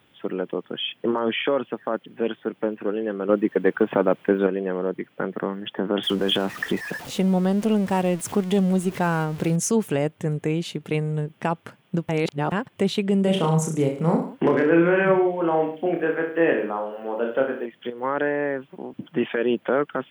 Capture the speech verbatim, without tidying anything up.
versurile totuși. E mai ușor să faci versuri pentru o linie melodică decât să adaptezi o linie melodică pentru niște versuri deja scrise. Și în momentul în care îți curge muzica prin suflet întâi și prin cap după aia, te și gândești la un subiect, nu? Mă gândesc mereu la un punct de vedere, la o modalitate de exprimare diferită, ca